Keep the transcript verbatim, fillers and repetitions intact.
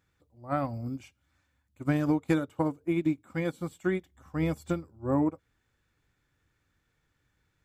Lounge, conveniently located at twelve eighty Cranston Street, Cranston, Rhode